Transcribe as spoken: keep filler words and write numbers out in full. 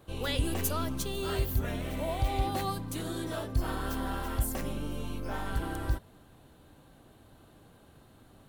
When you touch it, my friend, oh, do not pass me by.